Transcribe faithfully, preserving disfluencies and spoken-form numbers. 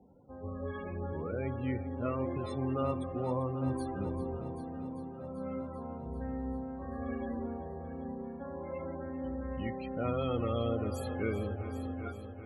Where you help is not wanted. You cannot escape.